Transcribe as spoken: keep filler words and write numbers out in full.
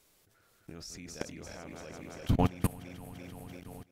You'll see that you have like twenty, twenty, twenty, twenty, twenty.